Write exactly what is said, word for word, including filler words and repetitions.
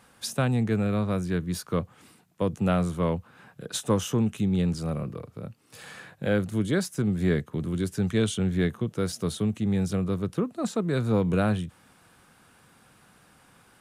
w stanie generować zjawisko pod nazwą stosunki międzynarodowe. W dwudziestym wieku, w dwudziestym pierwszym wieku te stosunki międzynarodowe trudno sobie wyobrazić